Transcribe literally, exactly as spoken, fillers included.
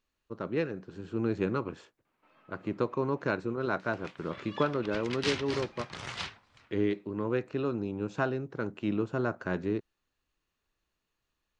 también. Entonces uno decía, no, pues aquí toca uno quedarse uno en la casa, pero aquí cuando ya uno llega a Europa, eh, uno ve que los niños salen tranquilos a la calle